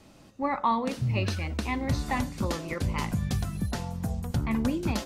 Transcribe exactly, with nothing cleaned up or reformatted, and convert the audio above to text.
We're always patient and respectful of your pet, and we make